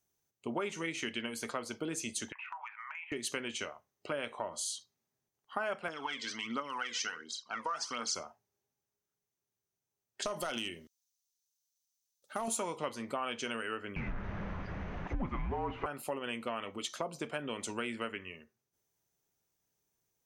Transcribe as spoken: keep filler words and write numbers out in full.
The wage ratio denotes the club's ability to control its major expenditure, player costs. Higher player wages mean lower ratios, and vice versa. Club value. How soccer clubs in Ghana generate revenue. There is a large fan following in Ghana which clubs depend on to raise revenue.